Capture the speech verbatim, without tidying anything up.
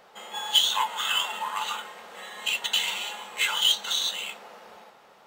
Somehow or other, it came just the same.